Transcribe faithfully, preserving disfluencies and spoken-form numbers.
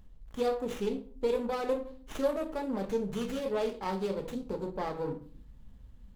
Kyokushin பெரும்பாலும் Shotokan மற்றும் GJ ரை ஆகியவற்றின் தொகுப்பாகும்.